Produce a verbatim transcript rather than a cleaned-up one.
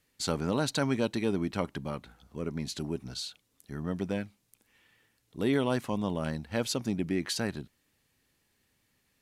Salvi, the last time we got together, we talked about what it means to witness. You remember that? Lay your life on the line. Have something to be excited.